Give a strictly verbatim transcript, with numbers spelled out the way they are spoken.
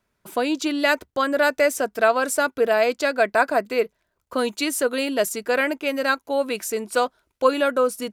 फई जिल्ल्यांत पंदरा ते सतरा वर्सां पिरायेच्या गटा खातीर खंयचीं सगळीं लसीकरण केंद्रां कोव्हॅक्सिनचो पयलो डोस दितात?